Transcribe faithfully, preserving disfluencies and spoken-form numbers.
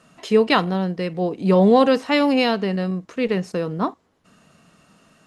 기억이 안 나는데 뭐 영어를 사용해야 되는 프리랜서였나?